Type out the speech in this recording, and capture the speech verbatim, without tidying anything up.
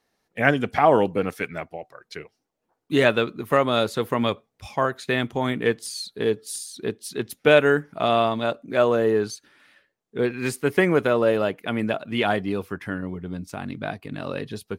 And I think the power will benefit in that ballpark too. Yeah, the, the from a so from a park standpoint, it's it's it's it's better. Um, L A is just the thing with L A. Like, I mean, the, the ideal for Turner would have been signing back in L A just